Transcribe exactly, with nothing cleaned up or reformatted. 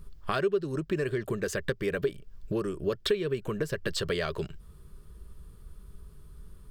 அறுபது உறுப்பினர்கள் கொண்ட சட்டப்பேரவை ஒரு ஒற்றையவை கொண்ட சட்டசபையாகும்.